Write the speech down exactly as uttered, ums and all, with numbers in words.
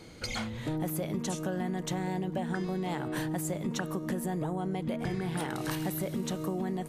I sit and chuckle and I try to be humble now. I sit and chuckle cause I know I made it anyhow. I sit and chuckle when I